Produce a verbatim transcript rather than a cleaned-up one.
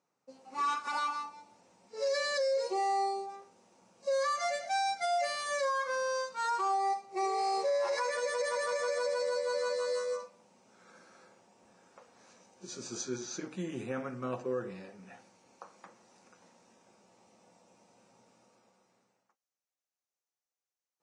This is a Suzuki Hammond mouth organ.